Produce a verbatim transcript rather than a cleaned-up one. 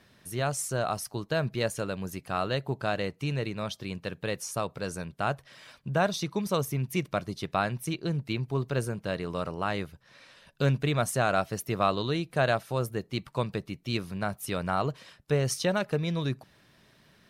Zi să ascultăm piesele muzicale cu care tinerii noștri interpreți s-au prezentat, dar și cum s-au simțit participanții în timpul prezentărilor live. În prima seară a festivalului, care a fost de tip competitiv național, pe scena Căminului